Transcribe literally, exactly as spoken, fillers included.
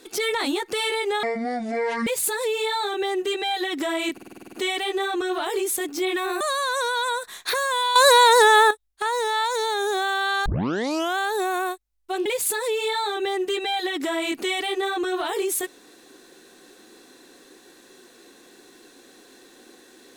चढ़ाइया तेरे नाम साइया मेहंदी में लगाई तेरे नाम वाली सजना। पंगली साइया मेहंदी में लगाई तेरे नाम वाली सजना।